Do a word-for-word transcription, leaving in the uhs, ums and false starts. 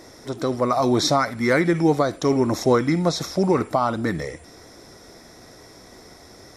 Ta tau wala au e sa i di ai le lua vai tolu na foi lima se fulu le pale mene.